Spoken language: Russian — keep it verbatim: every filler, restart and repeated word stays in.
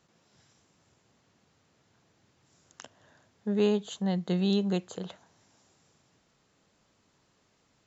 вечный двигатель